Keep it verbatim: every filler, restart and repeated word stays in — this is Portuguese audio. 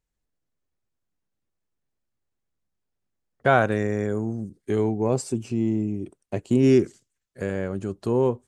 Cara, é, eu, eu gosto de. Aqui, é, onde eu tô.